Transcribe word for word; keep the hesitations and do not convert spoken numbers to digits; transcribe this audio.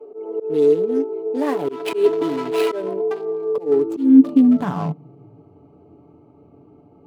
名赖之以生，古今听到。